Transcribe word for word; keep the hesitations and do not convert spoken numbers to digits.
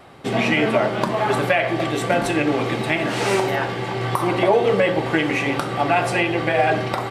machines are, is the fact that you dispense it into a container. Yeah. With the older maple cream machines, I'm not saying they're bad.